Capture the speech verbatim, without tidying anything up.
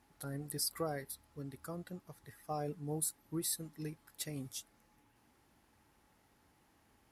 Time describes when the content of the file most recently changed.